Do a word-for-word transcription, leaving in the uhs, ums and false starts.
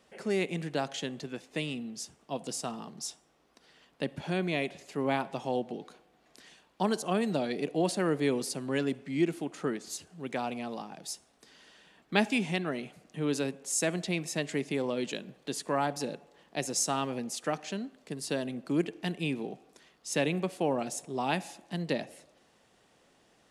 Clear introduction to the themes of the Psalms. They permeate throughout the whole book. On its own, though, it also reveals some really beautiful truths regarding our lives. Matthew Henry, who is a seventeenth century theologian, describes it as a psalm of instruction concerning good and evil, setting before us life and death,